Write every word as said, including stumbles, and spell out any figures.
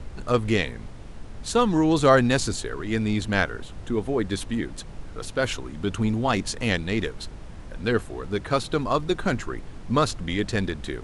of game. Some rules are necessary in these matters to avoid disputes, especially between whites and natives, and therefore the custom of the country must be attended to.